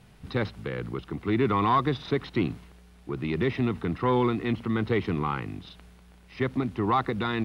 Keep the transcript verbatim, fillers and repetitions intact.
Test bed was completed on August sixteenth with the addition of control and instrumentation lines. Shipment to Rocketdyne